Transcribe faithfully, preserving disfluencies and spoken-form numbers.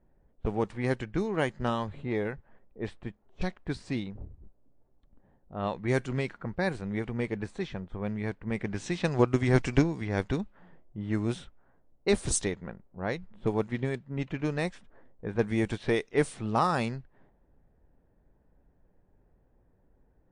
So what we have to do right now here is to check to see, uh, we have to make a comparison, we have to make a decision. So when we have to make a decision, what do we have to do? We have to use if statement, right? So what we need to do next is that we have to say if line